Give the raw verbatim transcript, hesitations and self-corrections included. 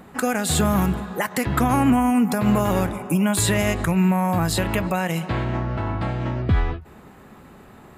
Corazón late como un tambor y no sé cómo hacer que pare.